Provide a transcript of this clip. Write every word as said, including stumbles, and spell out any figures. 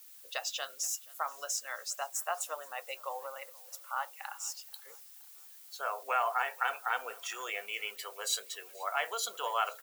suggestions from listeners. That's that's really my big goal related to this podcast. So, well, I, I'm I'm with Julia needing to listen to more. I listen to a lot of